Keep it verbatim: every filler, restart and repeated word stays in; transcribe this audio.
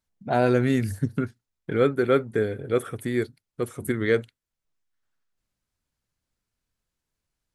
على لمين. الواد الواد الواد خطير. الواد خطير بجد.